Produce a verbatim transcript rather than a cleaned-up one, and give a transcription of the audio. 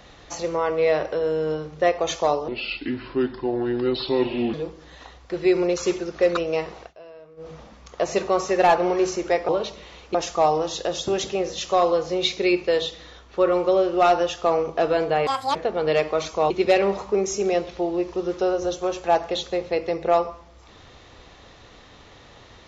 A cerimónia uh, da Ecoescola. E foi com imenso orgulho que vi o município de Caminha uh, a ser considerado um município Ecoescolas. As escolas, as suas quinze escolas inscritas foram galardoadas com a bandeira, a bandeira Ecoescola, e tiveram um reconhecimento público de todas as boas práticas que têm feito em prol